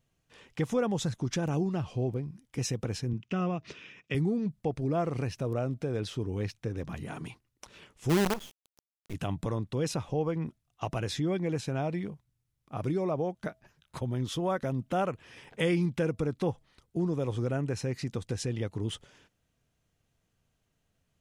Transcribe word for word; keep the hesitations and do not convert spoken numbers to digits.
que fuéramos a escuchar a una joven que se presentaba en un popular restaurante del suroeste de Miami. Fuimos, y tan pronto esa joven apareció en el escenario, abrió la boca, comenzó a cantar e interpretó uno de los grandes éxitos de Celia Cruz,